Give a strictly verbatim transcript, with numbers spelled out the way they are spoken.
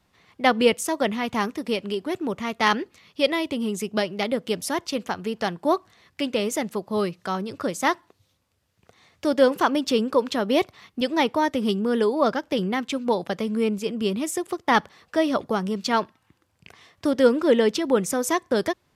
Đặc biệt, sau gần hai tháng thực hiện nghị quyết một trăm hai mươi tám, hiện nay tình hình dịch bệnh đã được kiểm soát trên phạm vi toàn quốc, kinh tế dần phục hồi, có những khởi sắc. Thủ tướng Phạm Minh Chính cũng cho biết, những ngày qua tình hình mưa lũ ở các tỉnh Nam Trung Bộ và Tây Nguyên diễn biến hết sức phức tạp, gây hậu quả nghiêm trọng. Thủ tướng gửi lời chia buồn sâu sắc tới các